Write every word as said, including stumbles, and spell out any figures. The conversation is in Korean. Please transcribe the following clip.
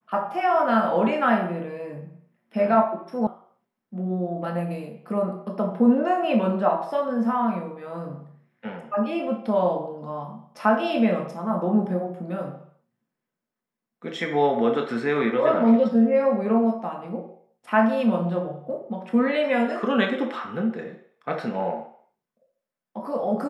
갓 태어난 어린아이들은 배가 고프거나 뭐 만약에 그런 어떤 본능이 먼저 앞서는 상황이 오면 응. 자기부터 뭔가 자기 입에 넣잖아. 너무 배고프면. 그치, 뭐, 먼저 드세요 이러진 저는 먼저 않겠지. 드세요 뭐 이런 것도 아니고 자기 먼저 먹고 막 졸리면은 그런 얘기도 봤는데. 하여튼, 어. 어, 그, 어, 그